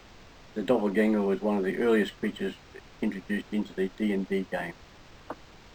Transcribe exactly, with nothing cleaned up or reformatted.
The doppelganger was one of the earliest creatures introduced into the D and D game.